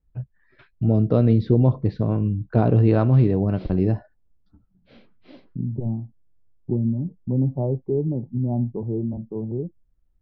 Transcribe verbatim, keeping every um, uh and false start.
un montón de insumos que son caros, digamos, y de buena calidad. Ya, bueno, bueno, ¿sabes qué? Me, me antojé, me antojé.